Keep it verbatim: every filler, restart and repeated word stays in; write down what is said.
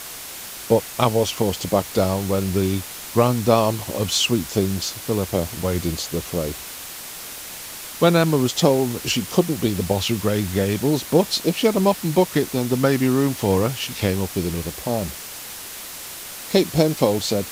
But I was forced to back down when the grand dame of sweet things, Philippa, waded into the fray. When Emma was told she couldn't be the boss of Grey Gables, but if she had a mop and bucket then there may be room for her, she came up with another plan. Kate Penfold said,